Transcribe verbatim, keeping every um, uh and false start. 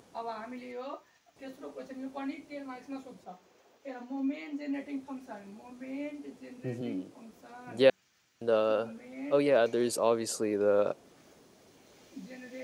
अब हामीले यो तेस्रो क्वेसन यो पनि टेन मार्क्समा सोध्छ हेर moment जेनरेटिङ function moment जेनरेटिङ function yeah the oh yeah there's obviously the